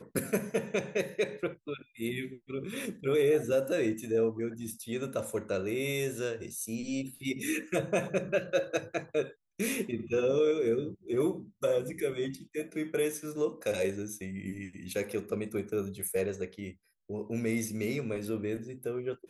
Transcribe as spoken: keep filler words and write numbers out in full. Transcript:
Procuro livro. Pro- Exatamente, né? O meu destino tá Fortaleza, Recife. Então eu, eu, eu basicamente tento ir para esses locais, assim, e já que eu também estou entrando de férias daqui um um mês e meio, mais ou menos, então eu já